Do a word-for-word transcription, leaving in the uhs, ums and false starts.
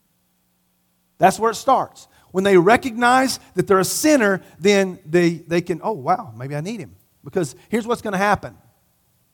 That's where it starts. When they recognize that they're a sinner, then they, they can, oh, wow, maybe I need Him. Because here's what's going to happen.